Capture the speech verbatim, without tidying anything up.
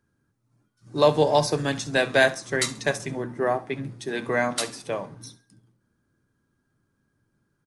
Lovell also mentioned that bats during testing were dropping to the ground like stones.